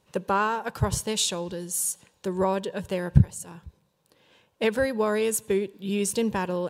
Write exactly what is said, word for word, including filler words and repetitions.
the bar across their shoulders, the rod of their oppressor. Every warrior's boot used in battle